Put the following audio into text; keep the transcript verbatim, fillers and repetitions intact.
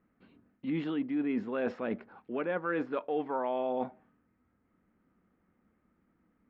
usually do these lists, like whatever is the overall